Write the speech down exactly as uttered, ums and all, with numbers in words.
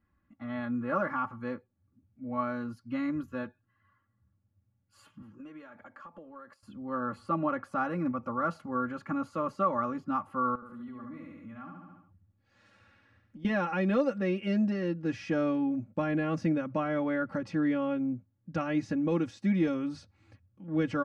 And the other half of it was games that maybe a, a couple were ex- were somewhat exciting, but the rest were just kind of so-so, or at least not for you or me, you know? Yeah, I know that they ended the show by announcing that BioWare, Criterion, DICE, and Motive Studios, which are